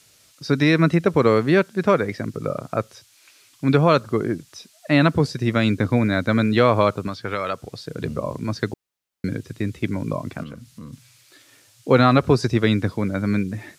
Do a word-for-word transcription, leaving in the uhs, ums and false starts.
Så det man tittar på då, vi, vi tar det exempel då, att om du har att gå ut, ena positiva intentionen är att ja, men jag har hört att man ska röra på sig och det är bra, man ska gå minuter till en timme om dagen kanske. Mm. Mm. Och den andra positiva intentionen är att men,